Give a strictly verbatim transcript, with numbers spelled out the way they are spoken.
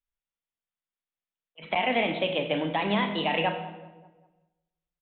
Les terres eren seques, de muntanya i garriga.